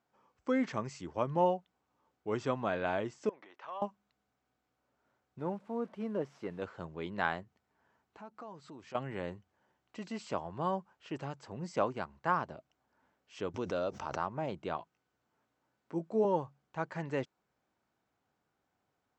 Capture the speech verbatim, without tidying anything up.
非常喜欢猫，我想买来送给他。”农夫听了显得很为难，他告诉商人，这只小猫是他从小养大的，舍不得把它卖掉。不过他看在